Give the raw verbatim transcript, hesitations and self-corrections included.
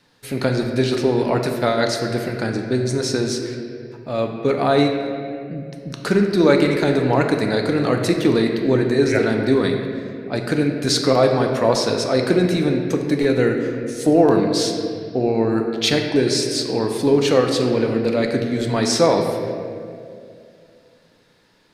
different kinds of digital artifacts for different kinds of businesses. Uh, but I couldn't do like any kind of marketing. I couldn't articulate what it is yeah. that I'm doing. I couldn't describe my process. I couldn't even put together forms or checklists or flowcharts or whatever that I could use myself